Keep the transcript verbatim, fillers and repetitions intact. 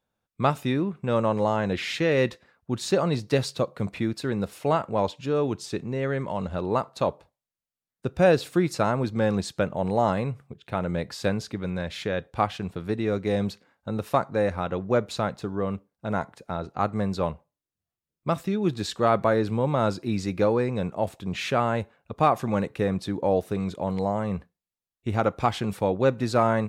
Matthew, known online as Shade, would sit on his desktop computer in the flat whilst Jo would sit near him on her laptop. The pair's free time was mainly spent online, which kind of makes sense given their shared passion for video games and the fact they had a website to run and act as admins on. Matthew was described by his mum as easygoing and often shy, apart from when it came to all things online. He had a passion for web design